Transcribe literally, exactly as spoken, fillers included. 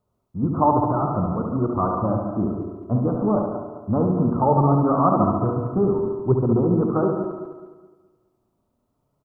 You call the shots on What's in Your Podcast too. And guess what? Now you can call them on your audience service too, with the Name Your Prices.